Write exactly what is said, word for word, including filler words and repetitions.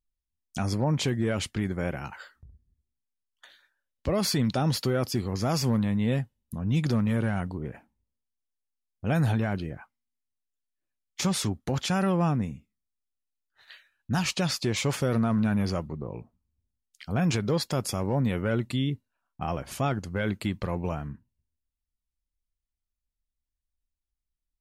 A zvonček je až pri dverách. Prosím tam stojacich o zazvonenie, no nikto nereaguje. Len hľadia. Čo sú počarovaní? Našťastie šofér na mňa nezabudol. Lenže dostať sa von je veľký, ale fakt veľký problém.